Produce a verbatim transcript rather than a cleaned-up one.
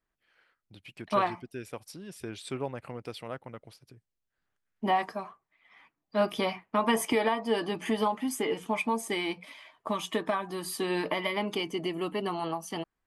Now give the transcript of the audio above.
Depuis que Ouais, ChatGPT est sorti, c'est ce genre d'incrémentation-là qu'on a constaté. d'accord. Ok. Non, parce que là, de, de plus en plus, c'est, franchement, c'est quand je te parle de ce L L M qui a été développé dans mon ancienne